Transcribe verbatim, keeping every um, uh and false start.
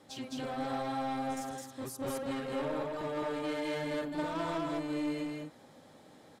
час, Господи, окоє нами.